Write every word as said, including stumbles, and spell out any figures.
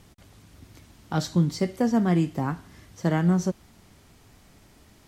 Els conceptes a meritar seran els